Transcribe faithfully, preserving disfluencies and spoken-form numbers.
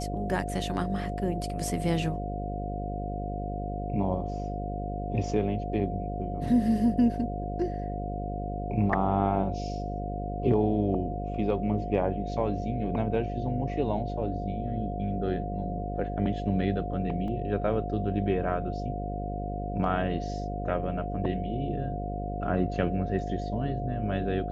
o lugar que você achou mais marcante que você viajou? Nossa, excelente pergunta, viu? Mas eu fiz algumas viagens sozinho. Na verdade, eu fiz um mochilão sozinho, indo no, praticamente no meio da pandemia. Já estava tudo liberado, assim, mas estava na pandemia. Aí tinha algumas restrições, né? Mas aí eu